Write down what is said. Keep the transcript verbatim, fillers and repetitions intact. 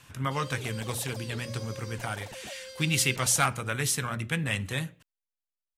Prima volta che hai un negozio di abbigliamento come proprietaria, quindi sei passata dall'essere una dipendente